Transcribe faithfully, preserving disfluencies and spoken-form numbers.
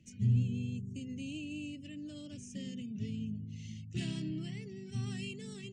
Slik til livren låta ser in din. Glan